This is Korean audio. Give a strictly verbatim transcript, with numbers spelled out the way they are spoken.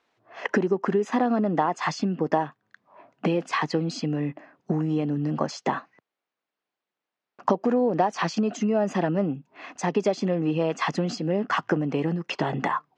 그리고 그를 사랑하는 나 자신보다 내 자존심을 우위에 놓는 것이다. 거꾸로 나 자신이 중요한 사람은 자기 자신을 위해 자존심을 가끔은 내려놓기도 한다.